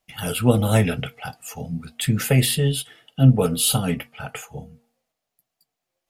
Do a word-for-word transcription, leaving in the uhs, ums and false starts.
It has one island platform with two faces and one side platform.